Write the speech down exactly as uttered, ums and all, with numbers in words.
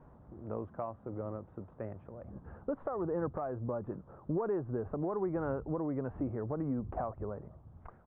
those costs have gone up substantially. Let's start with the enterprise budget. What is this? I mean, what are we gonna what are we gonna see here? What are you calculating?